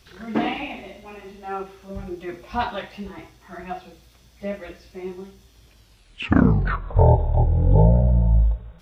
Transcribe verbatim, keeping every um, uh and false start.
Renee wanted to know if we wanted to do a potluck tonight at her house with Deborah's family.